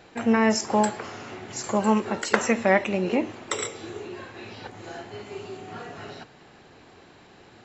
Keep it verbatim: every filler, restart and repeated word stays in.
अपना इसको इसको हम अच्छे से फेंट लेंगे।